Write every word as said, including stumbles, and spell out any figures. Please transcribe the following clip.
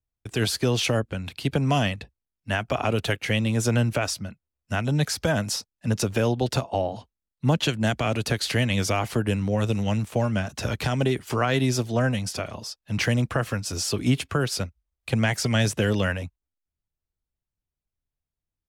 With their skills sharpened, keep in mind, Napa AutoTech training is an investment, not an expense, and it's available to all. Much of Napa AutoTech's training is offered in more than one format to accommodate varieties of learning styles and training preferences so each person can maximize their learning.